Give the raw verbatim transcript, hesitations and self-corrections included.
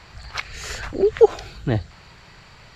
อู้เนี่ย